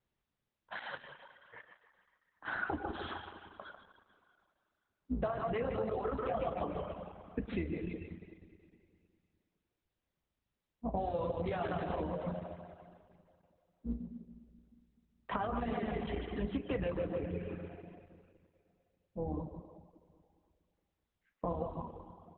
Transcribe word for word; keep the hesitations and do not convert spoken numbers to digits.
나 내가 너무 어렵게 알았어. 그치? 어, 미안. 어. 다음에 좀 쉽게 내볼게. 어. 어.